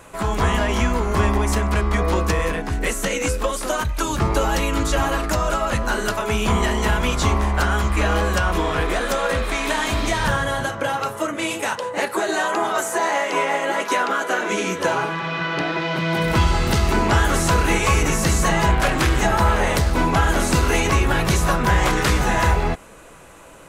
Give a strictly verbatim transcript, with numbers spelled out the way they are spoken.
Come la Juve vuoi sempre più potere e sei disposto a tutto, a rinunciare al colore, alla famiglia, agli amici, anche all'amore. E allora in fila indiana da brava formica, è quella nuova serie, l'hai chiamata vita. Umano sorridi, sei sempre il migliore. Umano sorridi, ma chi sta meglio di te?